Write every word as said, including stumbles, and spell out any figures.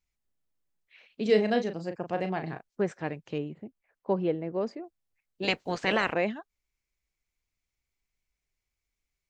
Y yo dije, no, yo no soy capaz de manejar. Pues Karen, ¿qué hice? Cogí el negocio, le puse la reja